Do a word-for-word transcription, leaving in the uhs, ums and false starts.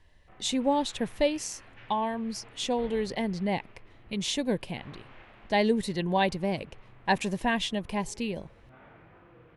She washed her face, arms, shoulders, and neck in sugar candy, diluted in white of egg, after the fashion of Castile.